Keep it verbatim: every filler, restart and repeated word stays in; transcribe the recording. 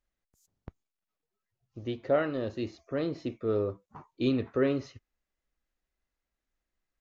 The cornice is principal in principle.